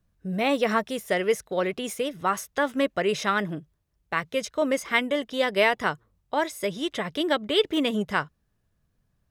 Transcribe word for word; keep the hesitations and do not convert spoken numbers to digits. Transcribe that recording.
मैं यहाँ की सर्विस क्वॉलिटी से वास्तव में परेशान हूँ। पैकेज को मिसहैंडल किया गया था और सही ट्रैकिंग अपडेट भी नहीं था।